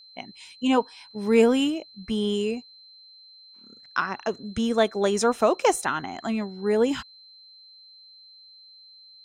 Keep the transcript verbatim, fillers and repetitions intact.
in. You know, really be, uh, be like laser focused on it. Like really